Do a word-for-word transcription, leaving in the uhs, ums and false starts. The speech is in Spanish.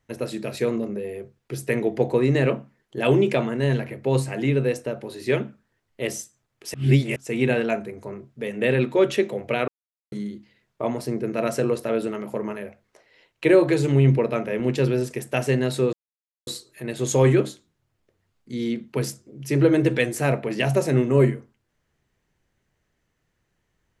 esta situación donde pues tengo poco dinero, la única manera en la que puedo salir de esta posición es seguir, seguir adelante, con vender el coche, comprar y vamos a intentar hacerlo esta vez de una mejor manera. Creo que eso es muy importante. Hay muchas veces que estás en esos, en esos hoyos y pues simplemente pensar, pues ya estás en un hoyo.